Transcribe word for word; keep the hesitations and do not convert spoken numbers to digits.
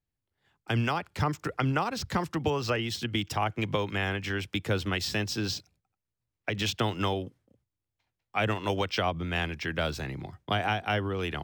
I'm not comfort- I'm not as comfortable as I used to be talking about managers because my senses, I just don't know. I don't know what job a manager does anymore. I, I, I really don't.